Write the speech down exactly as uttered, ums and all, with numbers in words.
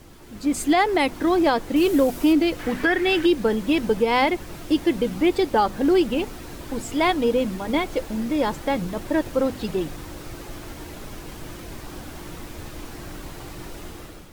जिसलै मैट्रो यात्री लोकें दे उतरने गी बलगे बगैर इक डिब्बे च दाखल होई गे, उसलै मेरे मनै च उं'दे आस्तै नफरत भरोची गेई।